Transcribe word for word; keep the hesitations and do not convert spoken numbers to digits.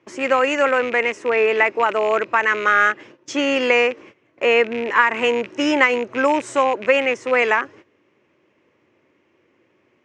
Ha sido ídolo en Venezuela, Ecuador, Panamá, Chile, eh, Argentina, incluso Venezuela.